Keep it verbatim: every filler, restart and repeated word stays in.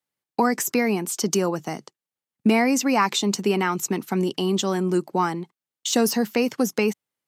or experience to deal with it. Mary's reaction to the announcement from the angel in Luke one shows her faith was based